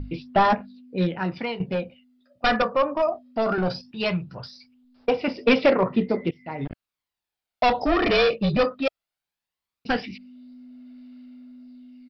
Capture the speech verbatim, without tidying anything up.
estar eh, al frente. Cuando pongo por los tiempos, ese, ese rojito que está ahí, ocurre y yo quiero